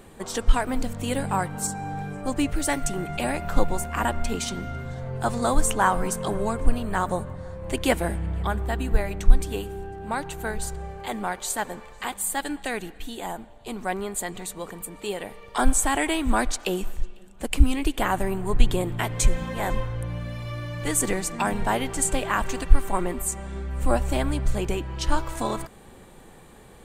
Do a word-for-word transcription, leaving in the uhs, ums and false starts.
Department of Theater Arts will be presenting Eric Kobel's adaptation of Lois Lowry's award-winning novel, The Giver, on February twenty-eighth, March first, and March seventh at seven thirty p m in Runyon Center's Wilkinson Theater. On Saturday, March eighth, the community gathering will begin at two p m Visitors are invited to stay after the performance for a family playdate chock full of